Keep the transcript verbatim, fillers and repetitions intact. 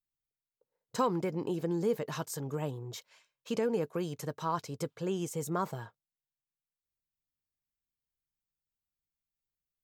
Tom didn't even live at Hudson Grange. He'd only agreed to the party to please his mother.